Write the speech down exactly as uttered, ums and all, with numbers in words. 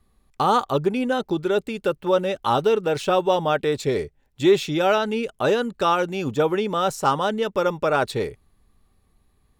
આ અગ્નિના કુદરતી તત્ત્વને આદર દર્શાવવા માટે છે, જે શિયાળાની અયન કાળની ઉજવણીમાં સામાન્ય પરંપરા છે.